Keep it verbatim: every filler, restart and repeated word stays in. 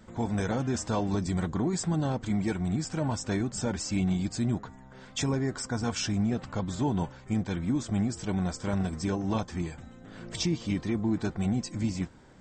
Верховной Рады стал Владимир Гройсман, а премьер-министром остается Арсений Яценюк. Человек, сказавший «нет» Кобзону, интервью с министром иностранных дел Латвии. В Чехии требуют отменить визит